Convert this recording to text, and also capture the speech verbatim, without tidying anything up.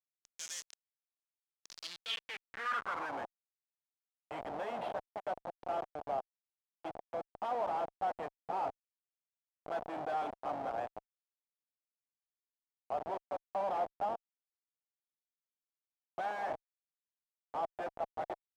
पूर्ण करने में एक नई शक्ति का संचार होगा। श्रद्धा और आस्था के साथ मैं दीनदयाल धाम में आया और वो श्रद्धा और आस्था मैं आप जैसा